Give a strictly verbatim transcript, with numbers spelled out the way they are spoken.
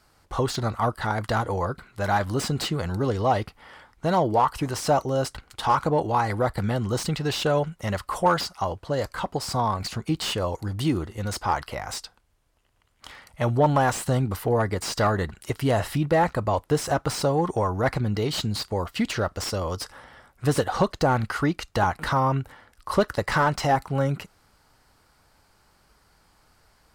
posted on archive dot org that I've listened to and really like. Then I'll walk through the set list, talk about why I recommend listening to the show, and of course, I'll play a couple songs from each show reviewed in this podcast. And one last thing before I get started. If you have feedback about this episode or recommendations for future episodes, visit hooked on creek dot com, click the contact link,